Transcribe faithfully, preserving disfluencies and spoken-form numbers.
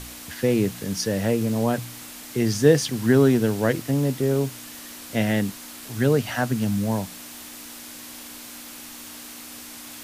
faith and say, hey, you know what? Is this really the right thing to do? And really having a moral